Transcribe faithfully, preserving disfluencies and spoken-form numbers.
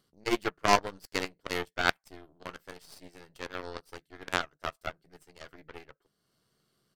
major problems getting players back to want to finish the season in general. It's like you're going to have a tough time convincing everybody to